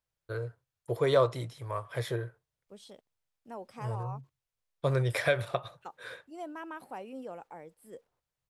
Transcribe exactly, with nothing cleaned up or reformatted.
嗯，不会要弟弟吗？还是不是。那我开了哦。嗯，哦，那你开吧。好，因为妈妈怀孕有了儿子，